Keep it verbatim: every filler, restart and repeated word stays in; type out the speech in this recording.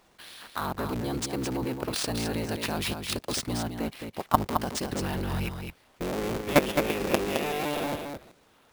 A ve Vodňanském domově pro seniory začal žít před osmi lety po amputaci druhé nohy.